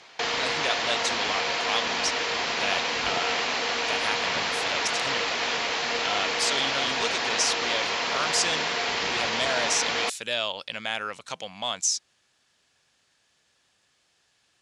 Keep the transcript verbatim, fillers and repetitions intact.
And I think that led to a lot of the problems that uh, that happened under Fidel's tenure. Uh, so you know, you look at this. We have Urmson, we have Maris, and we have Fidel in a matter of a couple months.